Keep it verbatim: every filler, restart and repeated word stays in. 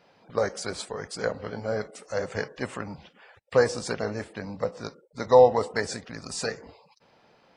like this, for example, and I've, I've had different places that I lived in, but the, the goal was basically the same.